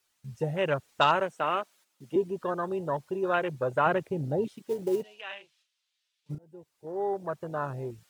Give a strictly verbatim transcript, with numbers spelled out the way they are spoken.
जंहिं रफ़्तार सां गिग इकोनॉमी नौकरीअ वारे बज़ार खे नईं शिकिल ॾेई रही आहे, हुन जो को मत नाहे।